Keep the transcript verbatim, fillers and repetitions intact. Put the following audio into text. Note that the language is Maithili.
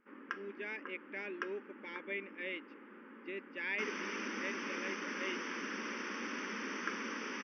पूजा एकटा लोक पाबनि अछि जे चारि दिन धरि चलैत अछि।